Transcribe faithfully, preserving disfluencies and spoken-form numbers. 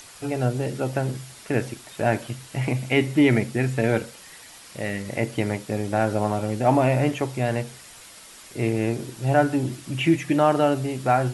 Genelde zaten klasiktir. Erkek etli yemekleri severim. Eee, et yemekleri de her zaman aramıydı ama en çok yani eee herhalde iki üç gün art arda değil,